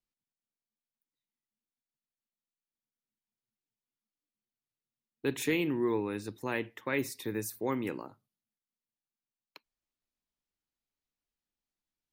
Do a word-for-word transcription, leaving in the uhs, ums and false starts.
The chain rule is applied twice to this formula.